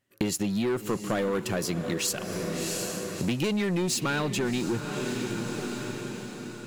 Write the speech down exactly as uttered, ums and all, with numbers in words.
is the year for prioritizing yourself. Begin your new smile journey with